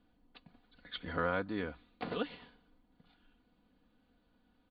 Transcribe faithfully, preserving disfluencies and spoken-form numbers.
It's actually her idea. Really?